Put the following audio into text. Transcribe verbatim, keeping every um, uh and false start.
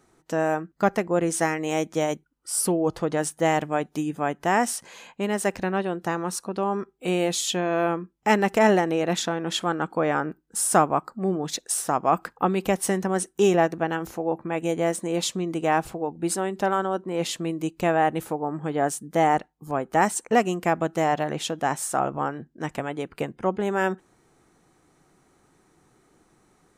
kategorizálni egy-egy szót, hogy az der, vagy die, vagy das. Én ezekre nagyon támaszkodom, és ennek ellenére sajnos vannak olyan szavak, mumus szavak, amiket szerintem az életben nem fogok megjegyezni, és mindig el fogok bizonytalanodni, és mindig keverni fogom, hogy az der vagy das. Leginkább a derrel és a dasszal van nekem egyébként problémám.